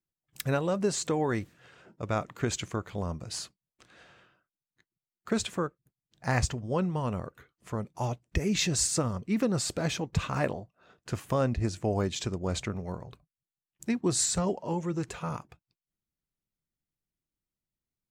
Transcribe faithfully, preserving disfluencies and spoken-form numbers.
And I love this story about Christopher Columbus. Christopher asked one monarch for an audacious sum, even a special title, to fund his voyage to the Western world. It was so over the top.